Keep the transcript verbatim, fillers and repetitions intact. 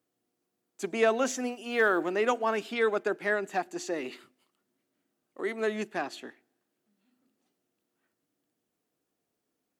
to be a listening ear when they don't want to hear what their parents have to say, or even their youth pastor.